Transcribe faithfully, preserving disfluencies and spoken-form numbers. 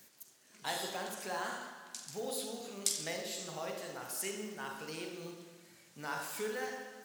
Also ganz klar, wo suchen Menschen heute nach Sinn, nach Leben, nach Fülle?